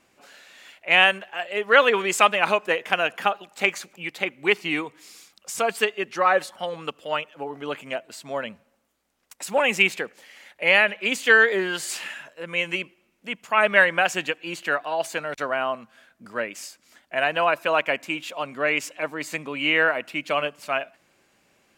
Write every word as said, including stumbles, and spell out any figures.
And it really will be something I hope that kind of takes you take with you, such that it drives home the point of what we'll be looking at this morning. This morning's Easter, and Easter is, I mean, the the primary message of Easter all centers around grace. And I know I feel like I teach on grace every single year. I teach on it. So I,